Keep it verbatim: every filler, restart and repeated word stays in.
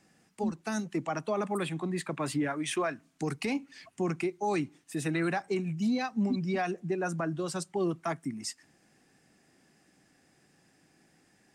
importante para toda la población con discapacidad visual. ¿Por qué? Porque hoy se celebra el Día Mundial de las Baldosas Podotáctiles.